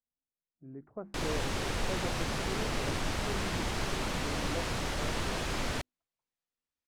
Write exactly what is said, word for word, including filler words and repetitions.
Les trois sœurs étaient très affectueuses et